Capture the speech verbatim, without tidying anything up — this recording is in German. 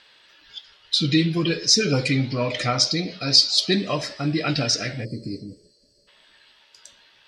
Zudem wurde Silver King Broadcasting als Spin-off an die Anteilseigner gegeben.